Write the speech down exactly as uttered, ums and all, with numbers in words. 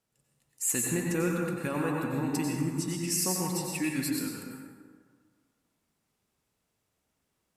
Cette méthode peut permettre de monter une boutique sans constituer de stock.